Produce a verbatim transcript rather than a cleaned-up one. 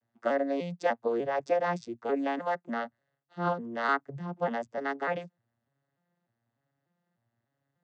करवईच्या पोयराच्या राशी कडल्यान वतना हांव नाक धांपोन आसतना गाडी